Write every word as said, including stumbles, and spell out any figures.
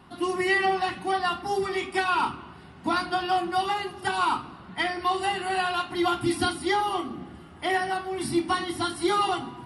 Tuvieron la escuela pública, cuando en los noventa el modelo era la privatización, era la municipalización.